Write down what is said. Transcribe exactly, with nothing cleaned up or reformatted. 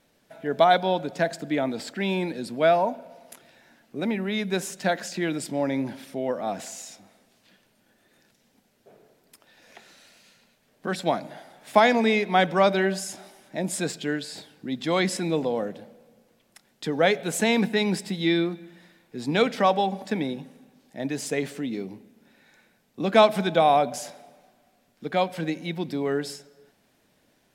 your Bible, the text will be on the screen as well. Let me read this text here this morning for us. Verse one, finally, my brothers and sisters, rejoice in the Lord. To write the same things to you is no trouble to me and is safe for you. Look out for the dogs. Look out for the evildoers.